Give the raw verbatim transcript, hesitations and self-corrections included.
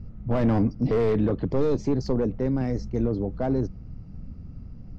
Bueno, eh, lo que puedo decir sobre el tema es que los vocales